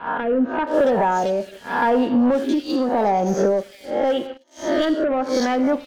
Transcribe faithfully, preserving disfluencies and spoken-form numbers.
hai un sacco da dare, hai moltissimo talento, sei cento volte meglio